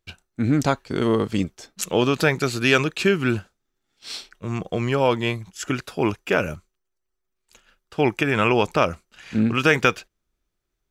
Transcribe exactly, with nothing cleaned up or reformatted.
Mm, tack, det var fint. Och då tänkte jag så, det är ändå kul om, om jag skulle tolka det. Tolka dina låtar. Mm. Och då tänkte jag att